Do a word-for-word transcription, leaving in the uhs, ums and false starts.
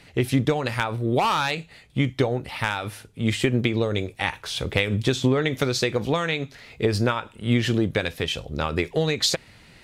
If you don't have Y, you don't have, you shouldn't be learning X, okay? Just learning for the sake of learning is not usually beneficial. Now, the only exception